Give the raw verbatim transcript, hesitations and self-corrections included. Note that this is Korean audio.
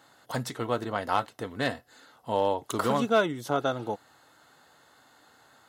관측 결과들이 많이 나왔기 때문에 어, 그 크기가 명확... 유사하다는 거.